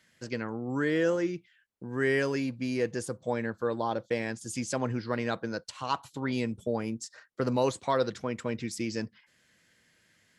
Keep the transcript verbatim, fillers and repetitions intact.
is going to really, really be a disappointer for a lot of fans to see someone who's running up in the top three in points for the most part of the twenty twenty-two season